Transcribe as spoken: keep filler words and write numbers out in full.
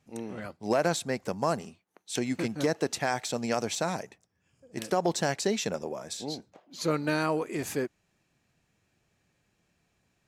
Mm. Yeah. Let us make the money so you can get the tax on the other side. It's double taxation otherwise. Mm. So now if it